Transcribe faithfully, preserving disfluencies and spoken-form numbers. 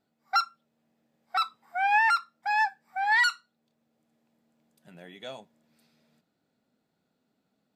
And there you go.